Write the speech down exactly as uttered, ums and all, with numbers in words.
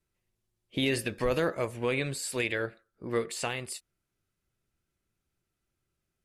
He is the brother of William Sleator, who wrote science fiction.